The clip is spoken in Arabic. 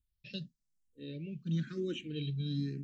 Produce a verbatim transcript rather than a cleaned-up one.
ممكن يحوش من اللي